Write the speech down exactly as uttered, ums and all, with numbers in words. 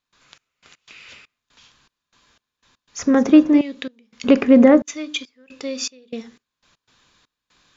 смотреть на ютубе ликвидация четвертая серия